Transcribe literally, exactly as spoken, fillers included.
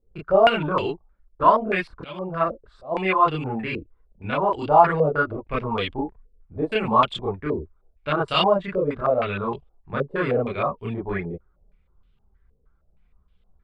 ఈ కాలంలో కాంగ్రెస్ క్రమంగా సామ్యవాదం నుండి నవ ఉదారవాద దృక్పథం వైపు దిశను మార్చుకుంటూ తన సామాజిక విధానాలలో మధ్య ఎడమగా ఉండిపోయింది.